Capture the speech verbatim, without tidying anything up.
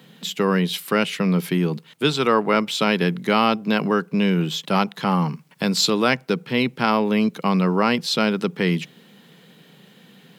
Stories fresh from the field. Visit our website at god network news dot com and select the PayPal link on the right side of the page.